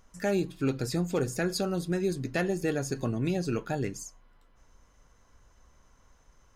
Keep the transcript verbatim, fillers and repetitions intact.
pesca y explotación forestal son los medios vitales de las economías locales.